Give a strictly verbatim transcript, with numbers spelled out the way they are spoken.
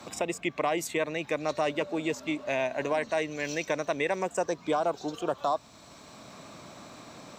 अक्सर इसकी price share नहीं करना था या कोई इसकी एडवर्टाइजमेंट नहीं करना था। मेरा मकसद एक प्यारा और खूबसूरत टॉप